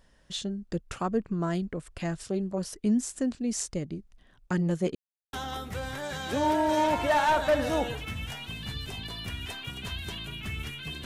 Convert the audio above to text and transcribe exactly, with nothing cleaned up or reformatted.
The troubled mind of Catherine was instantly steadied. Another